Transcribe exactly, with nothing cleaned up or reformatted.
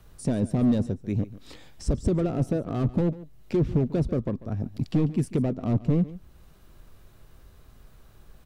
से सामने आ सकती है। सबसे बड़ा असर आंखों के फोकस पर पड़ता है, क्योंकि इसके बाद आंखें